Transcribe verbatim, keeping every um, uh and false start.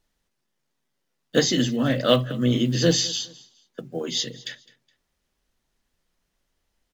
This is why alchemy exists, the boy said.